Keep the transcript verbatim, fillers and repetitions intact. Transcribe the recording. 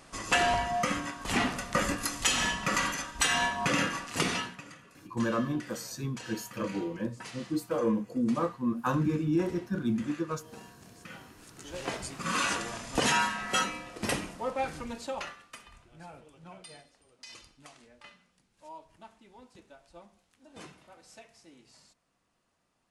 Come rammenta sempre Strabone, conquistarono Cuma con angherie e terribili devastazioni. What about from the top? No, not yet. Not yet. Oh, Matthew wanted that, Tom. That was sexy.